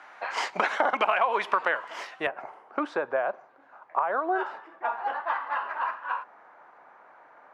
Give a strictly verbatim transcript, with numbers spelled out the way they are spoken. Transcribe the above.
but, but I always prepare. Yeah. Who said that? Ireland?